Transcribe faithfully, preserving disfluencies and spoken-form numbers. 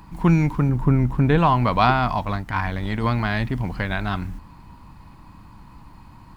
คุณคุณคุณคุณได้ลองแบบว่าออกกำลังกายอะไรอย่างงี้ดูบ้างไหมที่ผมเคยแนะนำ